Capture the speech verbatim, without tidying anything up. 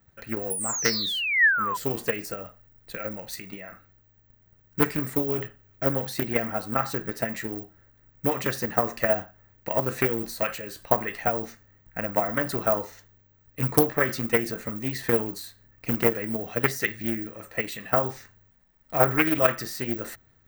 your mappings and your source data to OMOP C D M. Looking forward, OMOP C D M has massive potential, not just in healthcare, but other fields such as public health and environmental health. Incorporating data from these fields can give a more holistic view of patient health. I would really like to see the